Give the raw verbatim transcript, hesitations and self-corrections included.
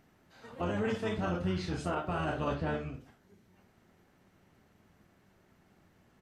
I don't really think alopecia's that bad. Like, um,